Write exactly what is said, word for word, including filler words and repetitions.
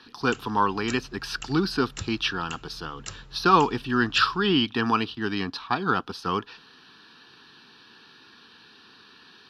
clip from our latest exclusive Patreon episode. So if you're intrigued and want to hear the entire episode,